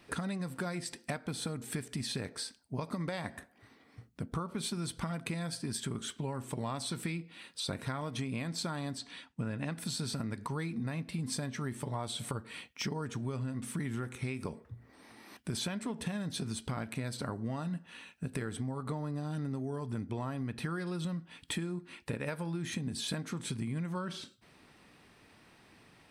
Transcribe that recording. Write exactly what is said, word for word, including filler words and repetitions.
Cunning of Geist, episode fifty-six. Welcome back. The purpose of this podcast is to explore philosophy, psychology, and science with an emphasis on the great nineteenth century philosopher George Wilhelm Friedrich Hegel. The central tenets of this podcast are one, that there is more going on in the world than blind materialism, two, that evolution is central to the universe,